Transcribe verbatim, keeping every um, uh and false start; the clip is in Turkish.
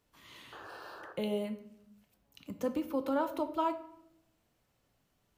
Ee, tabii fotoğraf toplar